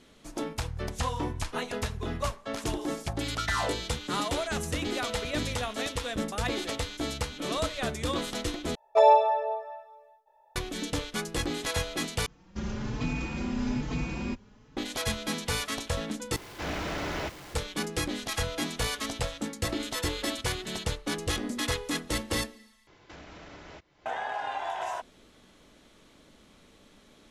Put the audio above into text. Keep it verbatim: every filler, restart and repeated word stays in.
Ay, yo tengo un gozo. Ahora sí cambié mi lamento en baile. Gloria a Dios.